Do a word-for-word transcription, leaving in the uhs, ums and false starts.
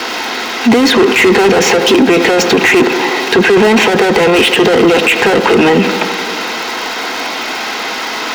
This would trigger the circuit breakers to trip to prevent further damage to the electrical equipment.